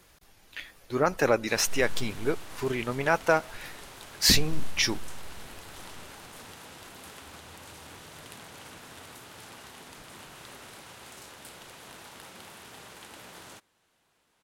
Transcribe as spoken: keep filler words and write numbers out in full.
Durante la dinastia Qing fu rinominata Hsin-Chu.